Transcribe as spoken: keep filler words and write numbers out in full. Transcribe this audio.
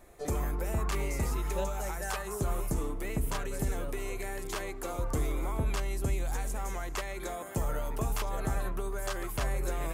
She want bad bitch, and she do it, I say so too. Big forties and a big ass Draco. Three more millions when you ask how my day go. Put up a phone on a Blueberry Fago.